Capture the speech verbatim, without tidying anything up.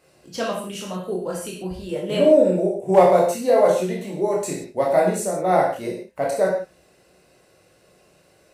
cha mafundisho makuu kwa siku hii ya leo. Mungu huwapatia washiriki wote wa kanisa lake katika